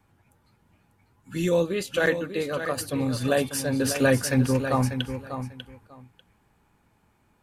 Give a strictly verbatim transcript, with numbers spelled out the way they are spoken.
We always try to take our customers' likes and dislikes into account.